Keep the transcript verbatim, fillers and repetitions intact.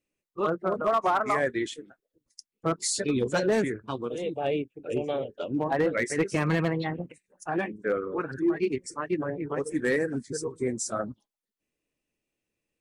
थोड़ा बाहर लाओ देश में। भाई अरे मेरे कैमरे में नहीं आएगा साइलेंट और बहुत ही रेयर चीजों के इंसान